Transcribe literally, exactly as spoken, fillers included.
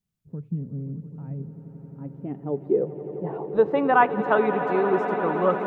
Fortunately, I I can't help you. No. The thing that I can tell you to do is take a look